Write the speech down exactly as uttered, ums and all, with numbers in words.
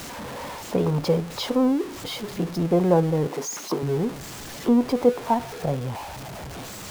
The injection should be given under the skin into the fat layer.